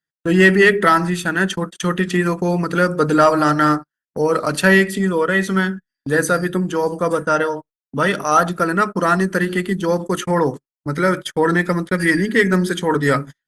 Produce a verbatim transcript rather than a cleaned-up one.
तो ये भी एक ट्रांजिशन है, छोटी छोटी चीजों को मतलब बदलाव लाना। और अच्छा एक चीज और है इसमें, जैसा अभी तुम जॉब का बता रहे हो भाई, आजकल ना पुराने तरीके की जॉब को छोड़ो, मतलब छोड़ने का मतलब ये नहीं कि एकदम से छोड़ दिया,